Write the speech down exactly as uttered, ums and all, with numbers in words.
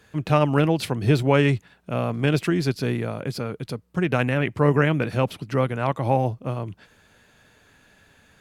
I'm Tom Reynolds from His Way uh, Ministries. It's a uh, it's a it's a pretty dynamic program that helps with drug and alcohol um,